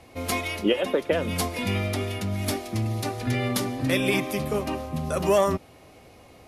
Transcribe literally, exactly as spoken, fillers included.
Yes, I can. Ellittico, da buon